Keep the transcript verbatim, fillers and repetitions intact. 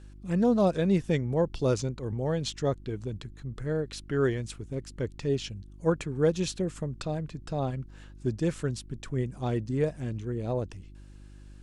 I know not anything more pleasant or more instructive than to compare experience with expectation, or to register from time to time the difference between idea and reality.